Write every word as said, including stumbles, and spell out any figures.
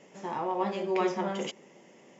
I one year go one time church